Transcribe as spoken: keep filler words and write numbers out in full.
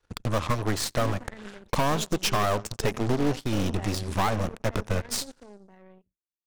of a hungry stomach caused the child to take little heed of these violent epithets.